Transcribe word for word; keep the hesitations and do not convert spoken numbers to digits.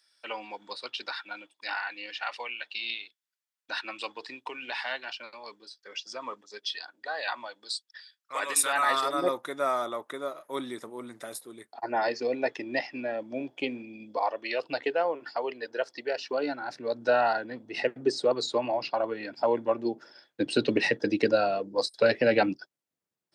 لو ما اتبسطش ده احنا نب- يعني مش عارف اقول لك ايه، ده احنا مظبطين كل حاجه عشان هو يتبسط يا باشا. ازاي ما يتبسطش يعني؟ لا يا عم هيتبسط. وبعدين خلاص، بقى انا عايز انا انا اقول لك، لو كده لو كده قول لي، طب قول لي انت عايز تقول ايه. انا عايز اقول لك ان احنا ممكن بعربياتنا كده ونحاول ندرافت بيها شويه. انا عارف الواد ده بيحب السواقه بس هو معهوش عربيه، نحاول برضو نبسطه بالحته دي كده بسطايه كده جامده.